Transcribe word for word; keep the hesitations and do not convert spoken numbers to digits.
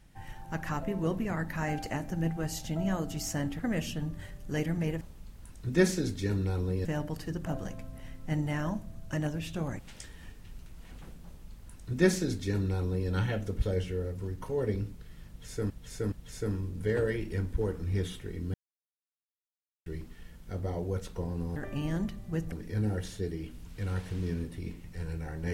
A copy will be archived at the Midwest Genealogy Center. Permission later made available. This is Jim Nunley. Available to the public. And now, another story. This is Jim Nunley, and I have the pleasure of recording some some some very important history about what's going on and with in our city, in our community, and in our nation.